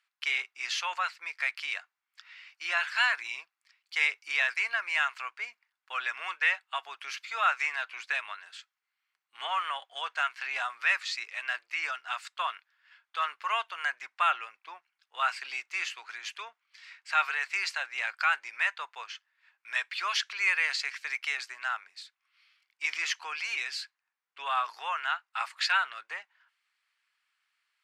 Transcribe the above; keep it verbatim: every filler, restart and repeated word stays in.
και ισόβαθμη κακία. Οι αρχάριοι και οι αδύναμοι άνθρωποι πολεμούνται από τους πιο αδύνατους δαίμονες. Μόνο όταν θριαμβεύσει εναντίον αυτών των πρώτων αντιπάλων του, ο αθλητής του Χριστού, θα βρεθεί σταδιακά αντιμέτωπος με πιο σκληρές εχθρικές δυνάμεις. Οι δυσκολίες του αγώνα αυξάνονται